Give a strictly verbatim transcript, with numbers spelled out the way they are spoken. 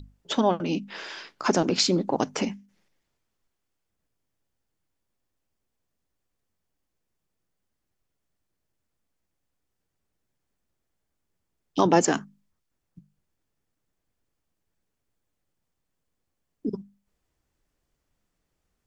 천 원이 가장 맥심일 것 같아. 어, 맞아. 음,